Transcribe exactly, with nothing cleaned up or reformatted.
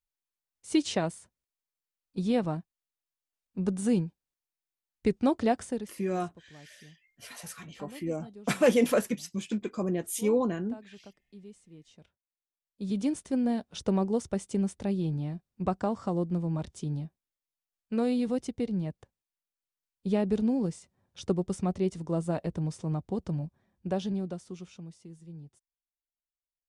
Сейчас. Ева. Bdzinh. Pětno klakser. Für, ich weiß jetzt gar nicht wofür, aber jedenfalls gibt es bestimmte Kombinationen. Единственное, что могло спасти настроение, бокал холодного мартини. Но и его теперь нет. Я обернулась, чтобы посмотреть в глаза этому слонопотому, даже не удосужившемуся извиниться.